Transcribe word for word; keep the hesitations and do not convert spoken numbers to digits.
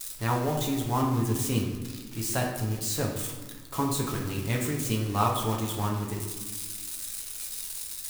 Now what is one with a thing is that thing itself. Consequently, everything loves what is one with it.